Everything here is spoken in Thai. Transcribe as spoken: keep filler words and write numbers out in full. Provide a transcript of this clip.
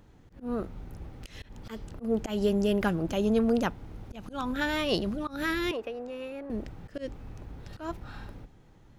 อืมอ่ะมึงใจเย็นๆก่อนมึงใจเย็นๆมึงอย่าอย่าเพิ่งร้องไห้อย่าเพิ่งร้องไห้ใจเย็นๆคือก็